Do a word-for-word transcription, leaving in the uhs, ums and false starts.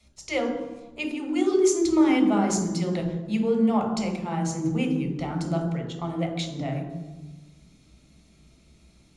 Still, if you will listen to my advice, Matilda, you will not take Hyacinth with you down to Luffbridge on election day.